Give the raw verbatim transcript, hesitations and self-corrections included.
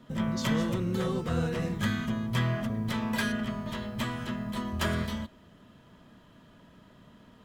for nobody.